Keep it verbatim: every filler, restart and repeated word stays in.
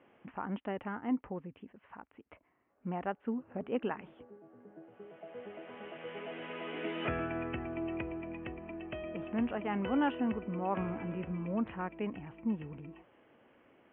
Veranstalter ein positives Fazit. Mehr dazu hört ihr gleich. Ich wünsche euch einen wunderschönen guten Morgen an diesem Montag, den ersten Juli.